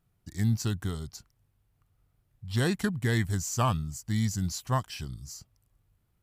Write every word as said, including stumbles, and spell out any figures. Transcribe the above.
the intergood. Jacob gave his sons these instructions.